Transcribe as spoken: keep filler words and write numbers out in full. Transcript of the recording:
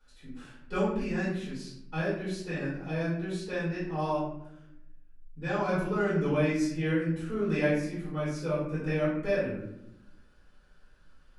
Don't be anxious. I understand. I understand it all. Now I've learned the ways here, and truly I see for myself that they are better.